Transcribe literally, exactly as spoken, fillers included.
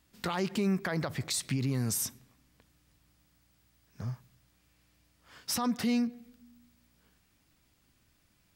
striking kind of experience. No? Something